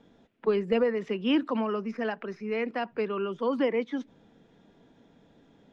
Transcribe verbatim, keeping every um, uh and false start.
pues debe de seguir, como lo dice la presidenta, pero los dos derechos